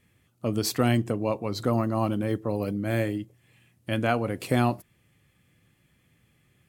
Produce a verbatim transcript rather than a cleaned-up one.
of the strength of what was going on in April and May, and that would account